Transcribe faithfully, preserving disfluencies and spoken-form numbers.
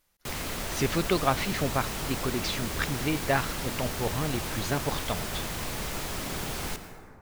Ces photographies font partie des collections privées d'art contemporain les plus importantes.